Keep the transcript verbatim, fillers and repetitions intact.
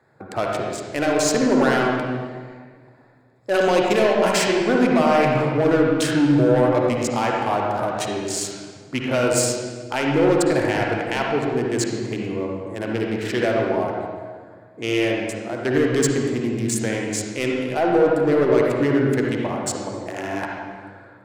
touches. And I was sitting around, and I'm like, you know, I should really buy one or two more of these iPod touches because I know what's going to happen. Apple's going to discontinue them, and I'm going to be shit out of luck. And they're going to discontinue these things. And I looked, and they were like three hundred fifty bucks. I'm like, ah.